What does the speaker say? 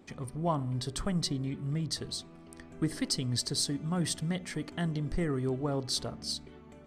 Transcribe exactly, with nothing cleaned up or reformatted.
of one to twenty newton meters, with fittings to suit most metric and imperial weld studs.